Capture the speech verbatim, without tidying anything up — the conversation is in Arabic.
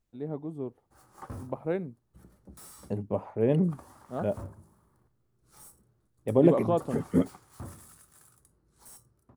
ليها جزر. البحرين. البحرين. ها. لا يا بقول لك يبقى قطر.